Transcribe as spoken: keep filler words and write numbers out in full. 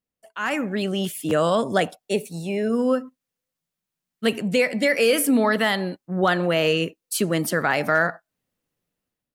I really feel like if you like there there is more than one way to win Survivor.